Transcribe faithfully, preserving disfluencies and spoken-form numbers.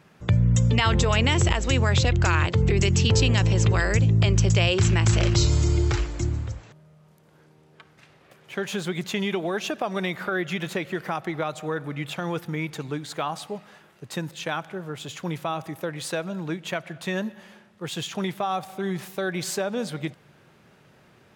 Now join us as we worship God through the teaching of His Word in today's message. Church, as we continue to worship, I'm going to encourage you to take your copy of God's Word. Would you turn with me to Luke's Gospel, the tenth chapter, verses twenty-five through thirty-seven. Luke chapter ten, verses twenty-five through thirty-seven. As we get